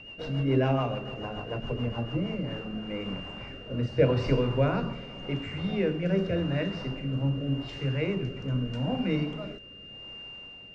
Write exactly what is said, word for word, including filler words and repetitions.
qui est là la, la première année, mais on espère aussi revoir. Et puis Mireille Calmel, c'est une rencontre différée depuis un moment, mais